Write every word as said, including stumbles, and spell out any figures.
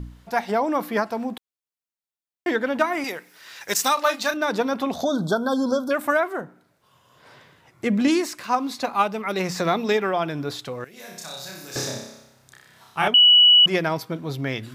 You're going to die here. It's not like Jannah, Jannatul Khuld. Jannah, you live there forever. Iblis comes to Adam alayhi salam later on in the story and tells him, listen, I the announcement was made.